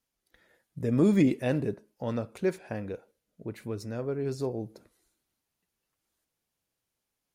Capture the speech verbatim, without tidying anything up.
The movie ended on a cliffhanger which was never resolved.